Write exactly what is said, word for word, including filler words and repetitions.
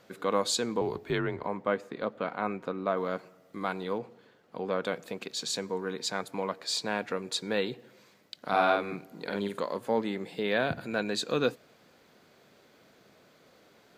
We've got our symbol appearing on both the upper and the lower manual, although I don't think it's a cymbal really, it sounds more like a snare drum to me. Um, and you've got a volume here, and then there's other